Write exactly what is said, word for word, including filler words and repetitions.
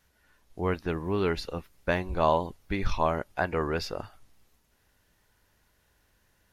were the rulers of Bengal, Bihar and Orissa.